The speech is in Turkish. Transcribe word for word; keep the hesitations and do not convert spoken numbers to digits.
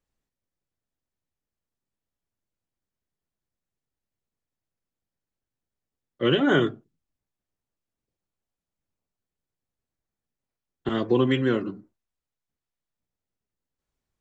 Öyle mi? Ha, bunu bilmiyordum.